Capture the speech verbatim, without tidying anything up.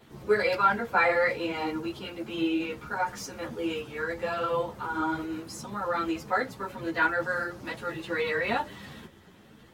We're Ava Under Fire, and we came to be approximately a year ago, um, somewhere around these parts. We're from the Downriver Metro Detroit area.